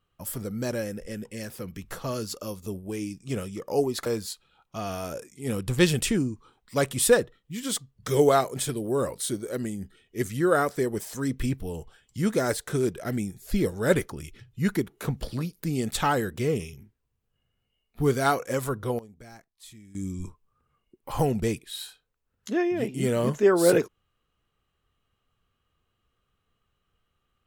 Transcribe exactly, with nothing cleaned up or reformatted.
for the meta in, in Anthem because of the way, you know, you're always, because, uh, you know, Division two, like you said, you just go out into the world. So, I mean, if you're out there with three people, you guys could, I mean, theoretically, you could complete the entire game without ever going back to home base. Yeah, yeah. You, you know, theoretically. So,